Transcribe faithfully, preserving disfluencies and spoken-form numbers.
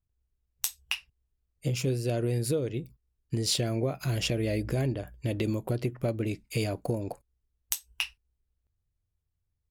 Enshozi za Rwenzori nizishangwa aha nsharo ya Uganda na Democratic Republic eya Congo.